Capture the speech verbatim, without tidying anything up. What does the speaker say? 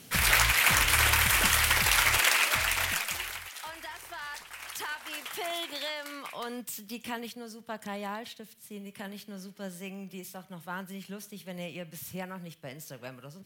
Pilgrim, und die kann nicht nur super Kajalstift ziehen, die kann nicht nur super singen, die ist auch noch wahnsinnig lustig. Wenn ihr ihr bisher noch nicht bei Instagram oder so